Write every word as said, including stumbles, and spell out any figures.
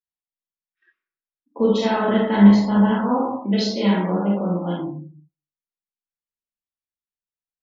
Kutxa horretan ez badago, bestean gordeko nuen.